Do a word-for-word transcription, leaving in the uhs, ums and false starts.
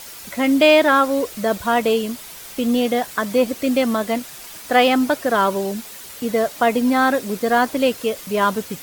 ഖണ്ഡേറാവു ദഭാഡെയും പിന്നീട് അദ്ദേഹത്തിൻ്റെ മകൻ ത്രയംബക് റാവുവും ഇത് പടിഞ്ഞാറ് ഗുജറാത്തിലേക്ക് വ്യാപിപ്പിച്ചു.